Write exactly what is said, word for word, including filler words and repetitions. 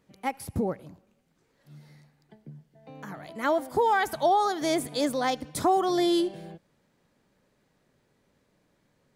exporting. All right, now of course, all of this is like totally